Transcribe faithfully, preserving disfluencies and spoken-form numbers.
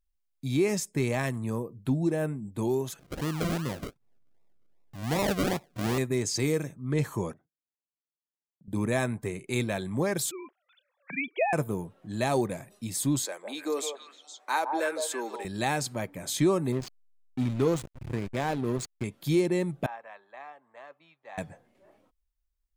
y este año duran dos semanas. Nada puede ser mejor. Durante el almuerzo, Ricardo, Laura y sus amigos hablan sobre las vacaciones y los regalos que quieren para la Navidad.